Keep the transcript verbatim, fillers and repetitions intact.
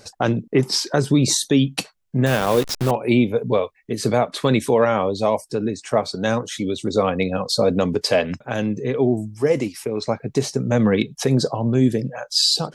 And it's, as we speak now, it's not even, well, it's about twenty-four hours after Liz Truss announced she was resigning outside Number ten. And it already feels like a distant memory. Things are moving at such